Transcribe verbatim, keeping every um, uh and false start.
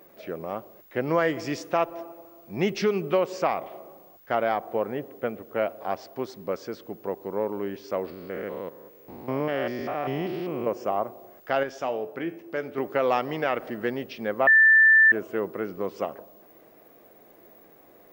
că nu a existat niciun dosar care a pornit pentru că a spus Băsescu procurorului sau judecătorului. Nu a existat niciun dosar care s-a oprit pentru că la mine ar fi venit cineva să se opresc dosarul.